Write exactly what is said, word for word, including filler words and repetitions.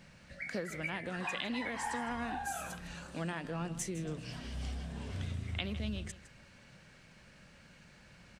Because we're not going to any restaurants, we're not going to anything except